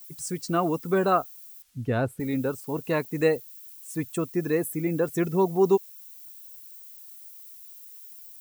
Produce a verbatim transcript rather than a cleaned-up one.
Light ಸ್ವಿಚ್ನ ಒತ್ತಬೇಡ. Gas cylinder ಸೋರ್ಕೆ ಆಗ್ತಿದೆ. Switch ಒತ್ತಿದ್ರೆ cylinder ಸಿಡ್ದ್ ಹೋಗ್ಬೋದು.